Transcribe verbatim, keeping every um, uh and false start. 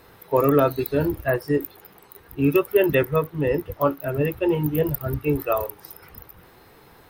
Corolla began as a European development on American Indian hunting grounds.